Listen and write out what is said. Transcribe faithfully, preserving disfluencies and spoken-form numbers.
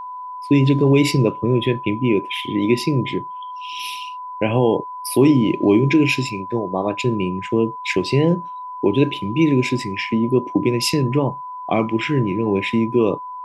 所以这跟微信的朋友圈屏蔽是一个性质。然后，所以我用这个事情跟我妈妈证明说，首先，我觉得屏蔽这个事情是一个普遍的现状，而不是你认为是一个